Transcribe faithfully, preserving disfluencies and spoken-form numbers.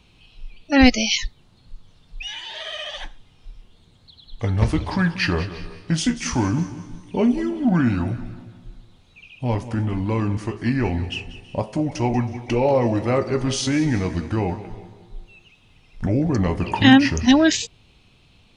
Loaded. Another creature? Is it true? Are you real? I've been alone for eons. I thought I would die without ever seeing another god. Or another creature. Um, I was...